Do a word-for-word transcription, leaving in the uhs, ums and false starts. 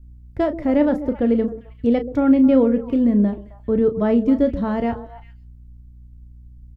ഖരവസ്തുക്കളിലും ഇലക്ട്രോണിന്റെ ഒഴുക്കിൽ നിന്ന് ഒരു വൈദ്യുതധാര